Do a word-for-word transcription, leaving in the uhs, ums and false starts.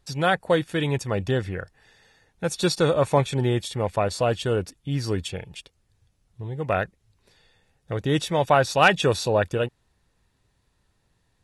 It's not quite fitting into my div here. That's just a, a function in the H T M L five slideshow that's easily changed. Let me go back. Now with the H T M L five slideshow selected, I